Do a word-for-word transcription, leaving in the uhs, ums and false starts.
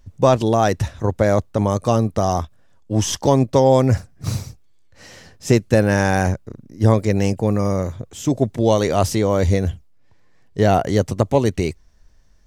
Bud Light rupeaa ottamaan kantaa uskontoon, sitten äh, johonkin niin kuin, äh, sukupuoliasioihin ja, ja tota politiikkaan.